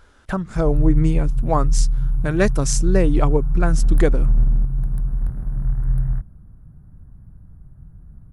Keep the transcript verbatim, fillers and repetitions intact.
Come home with me at once, and let us lay our plans together.